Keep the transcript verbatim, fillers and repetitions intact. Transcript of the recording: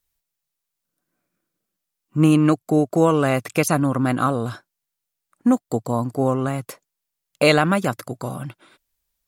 Niin nukkuu kuolleet kesänurmen alla. Nukkukoon kuolleet. Elämä jatkukoon.